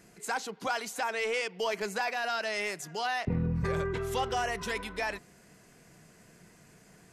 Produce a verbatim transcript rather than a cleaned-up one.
I should probably sign a hit, boy, cause I got all the hits, boy. Fuck all that Drake, you got it.